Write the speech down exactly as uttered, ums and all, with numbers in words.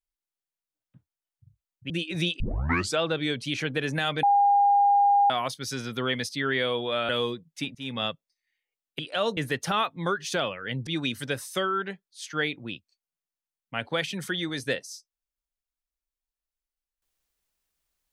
The the L W O t-shirt that has now been auspices of the Rey Mysterio uh, t- team up. The L is the top merch seller in W W E for the third straight week. My question for you is this.